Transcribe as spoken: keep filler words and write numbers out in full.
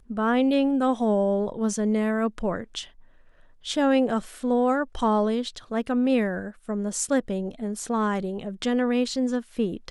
Binding the whole was a narrow porch, showing a floor polished like a mirror from the slipping and sliding of generations of feet